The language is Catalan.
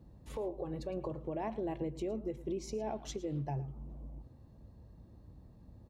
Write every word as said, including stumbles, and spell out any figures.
Fou quan es va incorporar la regió de Frísia Occidental.